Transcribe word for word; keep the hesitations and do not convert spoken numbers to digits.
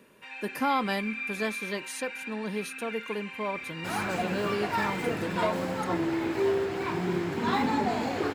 The Carmen possesses exceptional historical importance as an early account of the Norman conquest.